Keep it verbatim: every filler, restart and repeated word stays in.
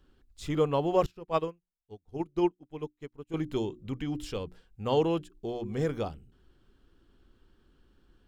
ছিল নববর্ষ পালন ও ঘৌড়দৌড় উপলক্ষে প্রচলিত দুটি উৎসব নওরোজ ও মেহেরগান